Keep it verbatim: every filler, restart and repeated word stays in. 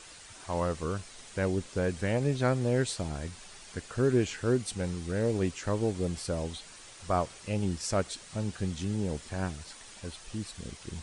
However, that with the advantage on their side, the Kurdish herdsmen rarely troubled themselves about any such uncongenial task as peacemaking.